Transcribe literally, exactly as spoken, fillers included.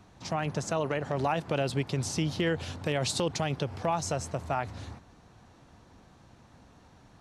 trying to celebrate her life, but as we can see here, they are still trying to process the fact